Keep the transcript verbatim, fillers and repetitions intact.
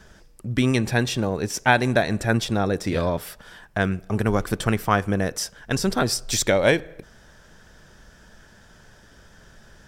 being intentional. It's adding that intentionality yeah. of, um, I'm going to work for twenty-five minutes, and sometimes just go, oh,